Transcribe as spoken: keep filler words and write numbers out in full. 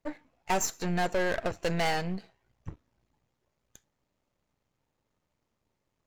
asked another of the men.